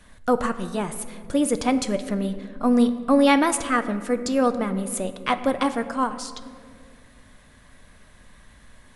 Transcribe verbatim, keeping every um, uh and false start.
Oh, Papa, yes. Please attend to it for me. Only, only I must have him for dear old Mammy's sake, at whatever cost.